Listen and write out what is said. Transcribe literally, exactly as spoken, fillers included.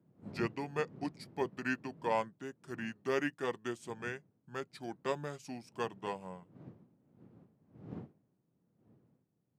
ਜਦੋਂ ਮੈਂ ਉੱਚ ਪੱਧਰੀ ਦੁਕਾਨ ਤੇ ਖਰੀਦਦਾਰੀ ਕਰਦੇ ਸਮੇਂ ਮੈਂ ਛੋਟਾ ਮਹਿਸੂਸ ਕਰਦਾ ਹਾਂ।